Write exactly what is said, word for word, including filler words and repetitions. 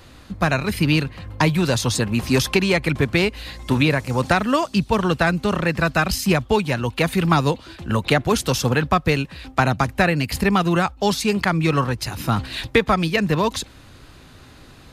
para recibir ayudas o servicios. Quería que el P P tuviera que votarlo y, por lo tanto, retratar si apoya lo que ha firmado, lo que ha puesto sobre el papel para pactar en Extremadura o si, en cambio, lo rechaza. Pepa Millán de Vox